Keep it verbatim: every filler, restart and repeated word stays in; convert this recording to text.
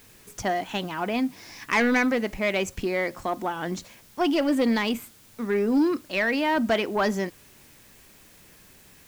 to hang out in. I remember the Paradise Pier Club Lounge. Like, it was a nice room area, but it wasn't